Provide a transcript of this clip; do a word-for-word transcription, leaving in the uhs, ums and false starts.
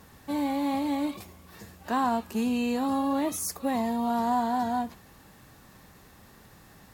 Kaki o esquewa